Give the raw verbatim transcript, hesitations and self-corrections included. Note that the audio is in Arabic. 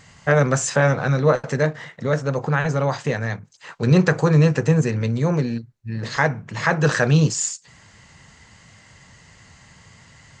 فعلًا، بس فعلًا أنا الوقت ده الوقت ده باكون عايز أروّح فيه أنام، وإن أنت كون إن أنت تنزل من يوم ال الحد لحد الخميس